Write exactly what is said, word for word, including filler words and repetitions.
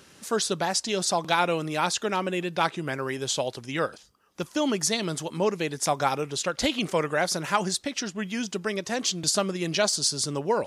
for Sebastião Salgado in the Oscar-nominated documentary The Salt of the Earth. The film examines what motivated Salgado to start taking photographs and how his pictures were used to bring attention to some of the injustices in the world.